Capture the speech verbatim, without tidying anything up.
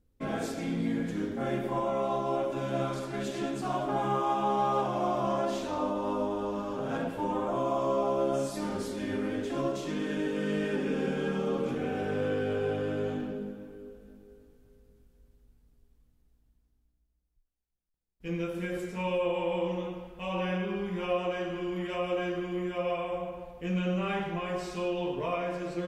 Asking you to pray for all Orthodox Christians of Russia and for us, your spiritual children. In the fifth tone, Alleluia, Alleluia, Alleluia. In the night my soul rises